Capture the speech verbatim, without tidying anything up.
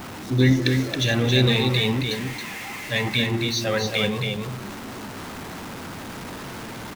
Built January nineteenth, nineteen seventeen.